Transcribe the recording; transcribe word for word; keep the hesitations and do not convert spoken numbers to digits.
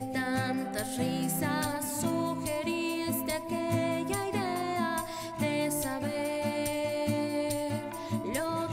Tantas risas sugeriste aquella idea de saber lo